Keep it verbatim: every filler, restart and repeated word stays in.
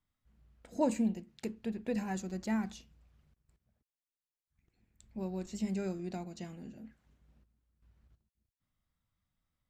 获取你的对对对他来说的价值。我我之前就有遇到过这样的人。